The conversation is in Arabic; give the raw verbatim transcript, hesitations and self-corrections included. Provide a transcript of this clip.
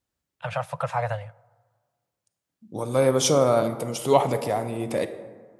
انا مش عارف افكر في حاجه تانية. والله يا باشا انت مش لوحدك يعني،